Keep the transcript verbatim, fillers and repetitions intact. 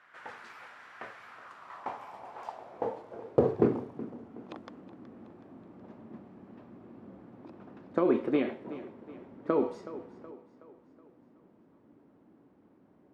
Toby, come here. Tobes.